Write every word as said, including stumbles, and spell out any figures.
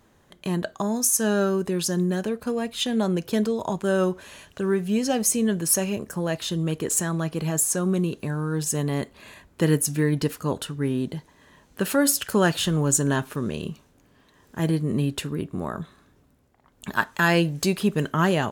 And also there's another collection on the Kindle, although the reviews I've seen of the second collection make it sound like it has so many errors in it that it's very difficult to read. The first collection was enough for me. I didn't need to read more. I, I do keep an eye out